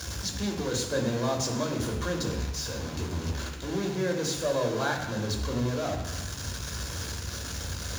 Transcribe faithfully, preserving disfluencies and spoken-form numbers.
These people are spending lots of money for printing, said McGivney. And we hear this fellow Lackman is putting it up.